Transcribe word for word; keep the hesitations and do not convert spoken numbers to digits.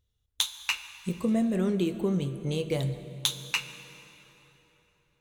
ikumi emirundi ikumi n'igana.